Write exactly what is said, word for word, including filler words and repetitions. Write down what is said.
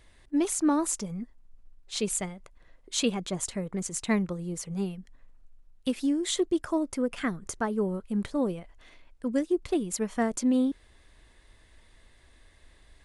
"Miss Marston," she said. She had just heard Missus Turnbull use her name. "If you should be called to account by your employer, will you please refer to me?"